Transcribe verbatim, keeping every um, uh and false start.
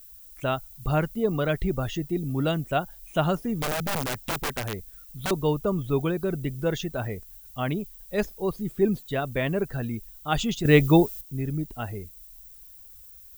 चा भारतीय मराठी भाषेतील मुलांचा साहसी विनोदी नाट्यपट आहे, जो गौतम जोगळेकर दिग्दर्शित आहे आणि एसओसी फिल्म्सच्या बॅनरखाली आशिष रेगो निर्मित आहे.